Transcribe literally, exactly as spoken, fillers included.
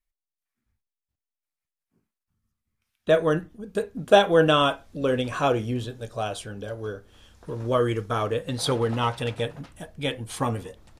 that we're that we're not learning how to use it in the classroom, that we're we're worried about it, and so we're not going to get get in front of it.